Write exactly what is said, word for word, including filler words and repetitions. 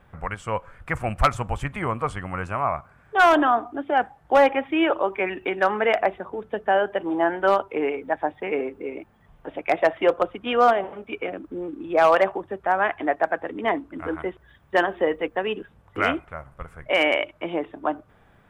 Por eso, ¿qué fue? ¿Un falso positivo entonces, como le llamaba? No, no, no sé, puede que sí, o que el, el hombre haya justo estado terminando eh, la fase de, de, o sea, que haya sido positivo en un, eh, y ahora justo estaba en la etapa terminal, entonces Ajá. ya no se detecta virus. ¿Sí? Claro, claro, perfecto. Eh, es eso, bueno.